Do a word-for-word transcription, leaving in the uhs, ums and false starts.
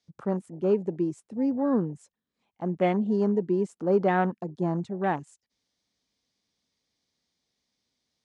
The prince gave the beast three wounds, and then he and the beast lay down again to rest.